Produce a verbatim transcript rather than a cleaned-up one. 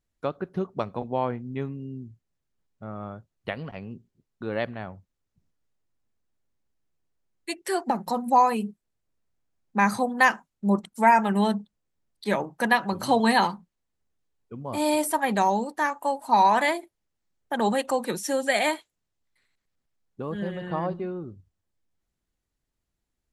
có kích thước bằng con voi nhưng ờ, chẳng nặng gram nào. Kích thước bằng con voi mà không nặng một gram mà luôn, kiểu cân nặng bằng Đúng rồi, không ấy hả? đúng rồi. Ê sao mày đố tao câu khó đấy, tao đố mày câu kiểu siêu dễ. Đố thế mới khó Ừm, chứ.